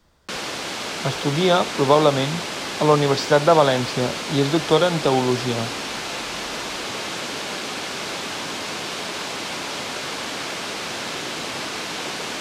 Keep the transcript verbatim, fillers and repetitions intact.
Estudia, probablement, a la Universitat de València i és doctora en teologia.